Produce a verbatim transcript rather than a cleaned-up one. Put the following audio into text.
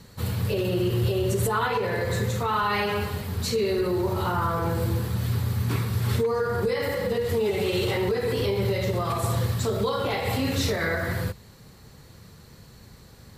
a, a desire to try to um, work with the community and with the individuals to look at future